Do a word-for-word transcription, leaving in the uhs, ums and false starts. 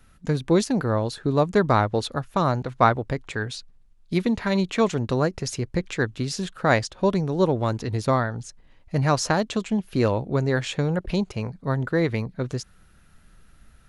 Those boys and girls who love their Bibles are fond of Bible pictures. Even tiny children delight to see a picture of Jesus Christ holding the little ones in his arms, and how sad children feel when they are shown a painting or engraving of this.